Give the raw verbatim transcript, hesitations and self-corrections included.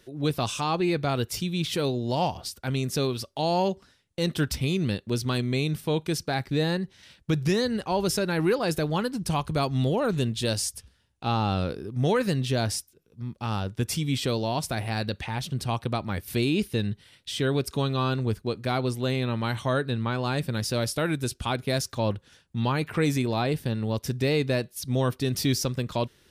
with a hobby about a T V show, Lost. I mean, so it was all entertainment was my main focus back then. But then all of a sudden I realized I wanted to talk about more than just uh, more than just uh, the T V show Lost. I had a passion to talk about my faith and share what's going on with what God was laying on my heart and in my life. And I so I started this podcast called My Crazy Life. And well, today that's morphed into something called